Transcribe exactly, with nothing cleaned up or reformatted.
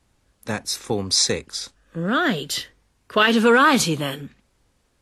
That's Form six. Right. Quite a variety, then.